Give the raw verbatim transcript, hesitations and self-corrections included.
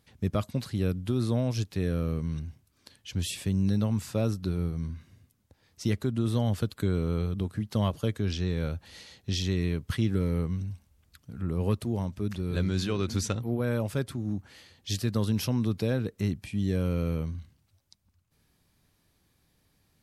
Mais par contre, il y a deux ans, j'étais, euh, je me suis fait une énorme phase de... Il y a que deux ans, en fait, que, donc huit ans après que j'ai, euh, j'ai pris le, le retour un peu de... La mesure de tout ça? Ouais, en fait, où j'étais dans une chambre d'hôtel et puis... Euh,